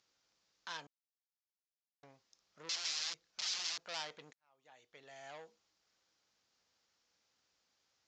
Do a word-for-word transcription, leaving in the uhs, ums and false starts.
อ่านรู้ไหมกลายเป็นข่าวใหญ่ไปแล้ว